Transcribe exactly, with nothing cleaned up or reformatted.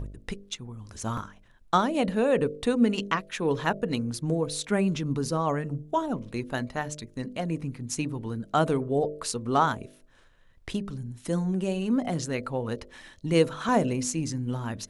with the picture world as I. I had heard of too many actual happenings more strange and bizarre and wildly fantastic than anything conceivable in other walks of life. People in the film game, as they call it, live highly seasoned lives,